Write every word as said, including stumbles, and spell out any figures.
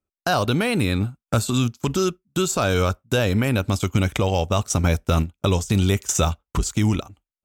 är det meningen, alltså, för du, du säger ju att det är meningen att man ska kunna klara av verksamheten eller sin läxa på skolan.